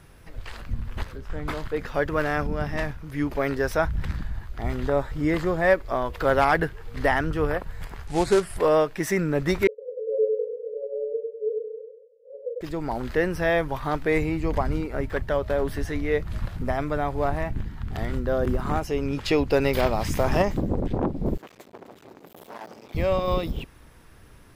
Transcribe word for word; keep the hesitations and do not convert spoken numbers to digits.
इस kind of एक हट बनाया हुआ है व्यू पॉइंट जैसा। एंड uh, ये जो है uh, कराड़ डैम जो है वो सिर्फ uh, किसी नदी के जो माउंटेन्स है वहाँ पे ही जो पानी इकट्ठा होता है उसी से ये डैम बना हुआ है। एंड uh, यहाँ से नीचे उतरने का रास्ता है।